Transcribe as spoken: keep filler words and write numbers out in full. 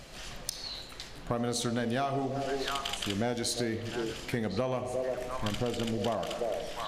Prime Minister Netanyahu, Your Majesty, King Abdullah, and President Mubarak.